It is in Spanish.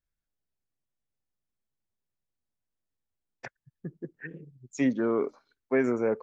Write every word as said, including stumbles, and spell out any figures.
Sí, yo, pues, o sea,